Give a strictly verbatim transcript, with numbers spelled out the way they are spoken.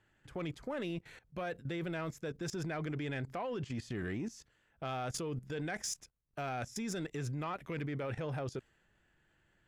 twenty twenty, but they've announced that this is now going to be an anthology series. Uh, so the next uh, season is not going to be about Hill House.